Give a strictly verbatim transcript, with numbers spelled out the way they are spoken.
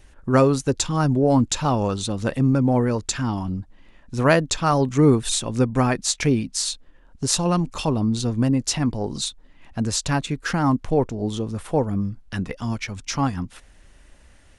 rose the time-worn towers of the immemorial town, the red-tiled roofs of the bright streets, the solemn columns of many temples, and the statue-crowned portals of the Forum and the Arch of Triumph.